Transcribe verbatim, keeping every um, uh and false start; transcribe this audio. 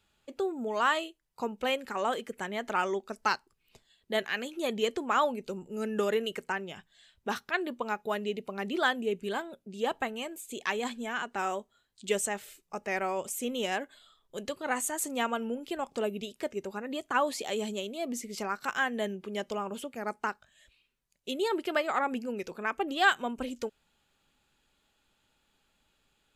itu mulai komplain kalau iketannya terlalu ketat. Dan anehnya dia tuh mau gitu ngendorin iketannya. Bahkan di pengakuan dia di pengadilan, dia bilang dia pengen si ayahnya atau Joseph Otero Senior untuk ngerasa senyaman mungkin waktu lagi diikat gitu. Karena dia tahu si ayahnya ini habis kecelakaan dan punya tulang rusuk yang retak. Ini yang bikin banyak orang bingung gitu. Kenapa dia memperhitung